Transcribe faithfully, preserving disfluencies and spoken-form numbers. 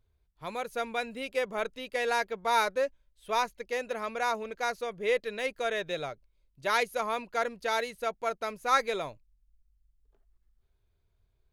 हमर सम्बन्धीकेँ भर्ती कयलाक बाद स्वास्थ्य केन्द्र हमरा हुनकासँ भेँट नहि करय देलक जाहिसँ हम कर्मचारीसभ पर तमसा गेलहुँ।